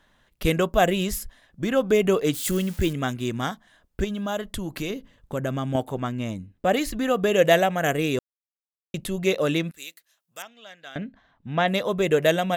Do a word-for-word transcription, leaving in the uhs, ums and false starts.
Kendo Paris biro bedo e chuny piny mangima, piny mar tuke koda mamoko mang'eny. Paris biro bedo dala mar ariyo e tuke Olimpik bang' London mane obedo dala mar